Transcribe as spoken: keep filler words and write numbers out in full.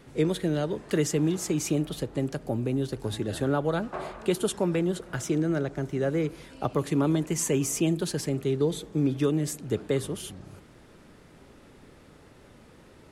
Hemos generado trece mil seiscientos setenta convenios de conciliación laboral, que estos convenios ascienden a la cantidad de aproximadamente seiscientos sesenta y dos millones de pesos.